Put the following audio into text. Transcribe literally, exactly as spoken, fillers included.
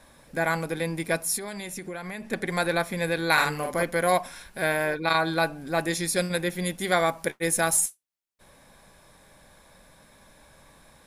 Daranno delle indicazioni sicuramente prima della fine dell'anno, poi però eh, la, la- la decisione definitiva va presa a